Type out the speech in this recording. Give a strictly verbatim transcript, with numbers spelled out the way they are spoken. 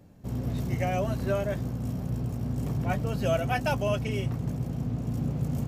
Acho que já é onze horas, quase doze horas, mas tá bom aqui.